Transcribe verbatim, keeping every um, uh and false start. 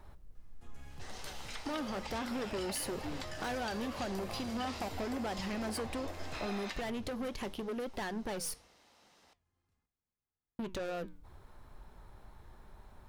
মই হতাশ হৈ পৰিছোঁ আৰু আমি সন্মুখীন হোৱা সকলো বাধাৰ মাজতো অনুপ্ৰাণিত হৈ থাকিবলৈ টান পাইছোঁ ভিতৰত